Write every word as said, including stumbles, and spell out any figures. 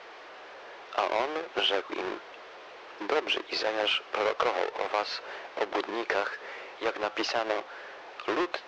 A on rzekł im: dobrze Izajasz prorokował o was, obłudnikach, jak napisano: lud